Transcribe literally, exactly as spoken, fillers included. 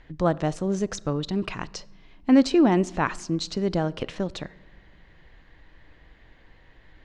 The blood vessel is exposed and cut, and the two ends fastened to the delicate filter.